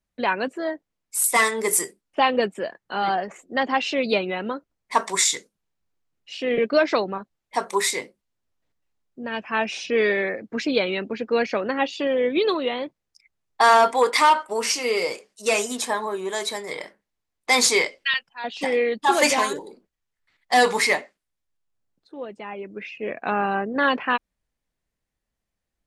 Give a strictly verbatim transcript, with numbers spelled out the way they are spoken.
两个字？三个字。三个字。呃，那他是演员吗？他不是。是歌手吗？他不是。那他是不是演员，不是歌手？那他是运动员？呃，不，他不是演艺圈或娱乐圈的人，但是那他是他非常有名。呃，不是。作家也不是。呃，那他